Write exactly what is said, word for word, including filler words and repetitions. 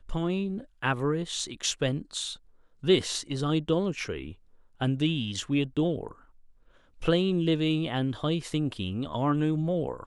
Pine, avarice, expense, this is idolatry, and these we adore. Plain living and high thinking are no more.